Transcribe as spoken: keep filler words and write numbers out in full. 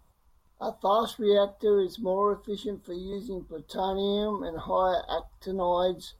A fast reactor is more efficient for using plutonium and higher actinides